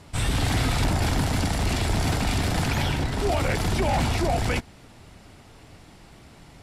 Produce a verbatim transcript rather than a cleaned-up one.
What a jaw-dropping